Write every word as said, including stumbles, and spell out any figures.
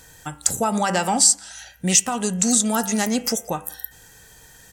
trois mois d'avance, mais je parle de douze mois, d'une année. Pourquoi ?